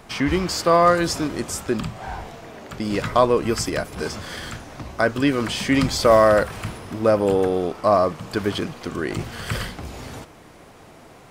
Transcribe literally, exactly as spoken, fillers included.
Shooting Star is the, it's the, the hollow, you'll see after this. I believe I'm Shooting Star level, uh, Division three.